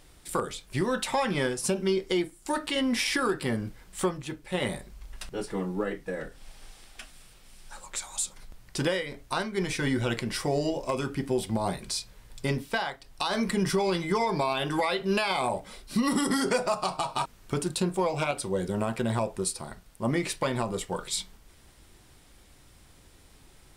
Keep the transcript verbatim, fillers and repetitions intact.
First, viewer Tanya sent me a frickin' shuriken from Japan. That's going right there. That looks awesome. Today, I'm going to show you how to control other people's minds. In fact, I'm controlling your mind right now. Put the tinfoil hats away. They're not going to help this time. Let me explain how this works.